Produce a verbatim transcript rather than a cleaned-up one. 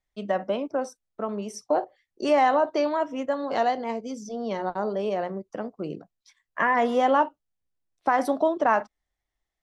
vida bem pros- promíscua e ela tem uma vida, mu- ela é nerdzinha, ela lê, ela é muito tranquila. Aí ela faz um contrato